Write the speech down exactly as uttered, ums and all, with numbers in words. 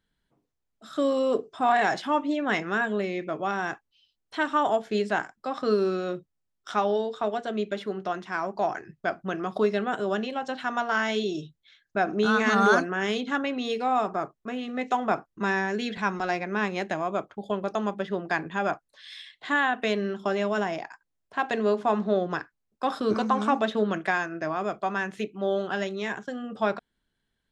คือพลอยอ่ะชอบพี่ใหม่มากเลยแบบว่าถ้าเข้าออฟฟิศอ่ะก็คือเขาเขาก็จะมีประชุมตอนเช้าก่อนแบบเหมือนมาคุยกันว่าเออวันนี้เราจะทำอะไรแบบมีงานอ่าฮะด่วนไหมถ้าไม่มีก็แบบไม่ไม่ต้องแบบมารีบทำอะไรกันมากอย่างเงี้ยแต่ว่าแบบทุกคนก็ต้องมาประชุมกันถ้าแบบถ้าเป็นเขาเรียกว่าอะไรอ่ะถ้าเป็น work from home อ่ะก็คือก็ต้องอือฮึเข้าประชุมเหมือนกันแต่ว่าแบบประมาณสิบโมงอะไรเงี้ยซึ่งพลอย